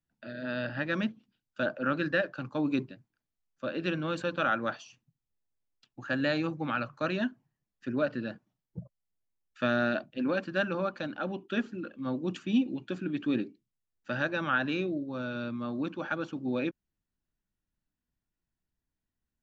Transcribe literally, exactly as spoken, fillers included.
آه هجمت. فالراجل ده كان قوي جدا، فقدر ان هو يسيطر على الوحش وخلاه يهجم على القرية في الوقت ده. فالوقت ده اللي هو كان ابو الطفل موجود فيه والطفل بيتولد، فهجم عليه وموته وحبسه جواه.